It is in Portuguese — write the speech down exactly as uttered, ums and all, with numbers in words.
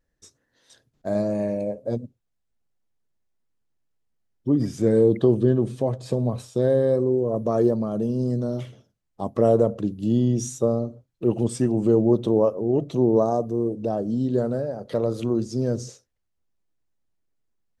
É, é, pois é, eu estou vendo o Forte São Marcelo, a Baía Marina, a Praia da Preguiça. Eu consigo ver o outro, outro lado da ilha, né? Aquelas luzinhas